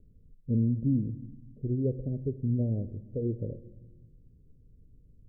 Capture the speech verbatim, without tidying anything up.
and do to accomplish now to save us.